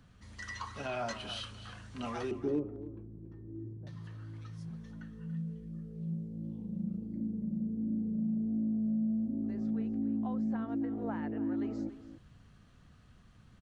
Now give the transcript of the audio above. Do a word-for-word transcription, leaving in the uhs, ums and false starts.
Uh, just not really good. This week, Osama bin Laden released